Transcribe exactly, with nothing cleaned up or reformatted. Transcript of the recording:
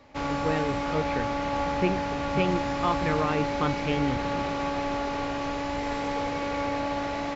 as well as culture. Things, things often arise spontaneously.